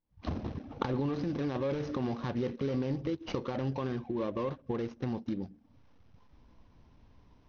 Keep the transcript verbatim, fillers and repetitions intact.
Algunos entrenadores como Javier Clemente chocaron con el jugador por este motivo.